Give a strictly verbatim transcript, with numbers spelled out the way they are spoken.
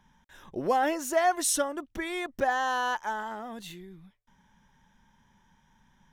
Why is every song to be about you?